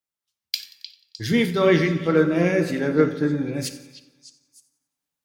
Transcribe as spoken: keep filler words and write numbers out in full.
Juif d'origine polonaise, il avait obtenu l'inscription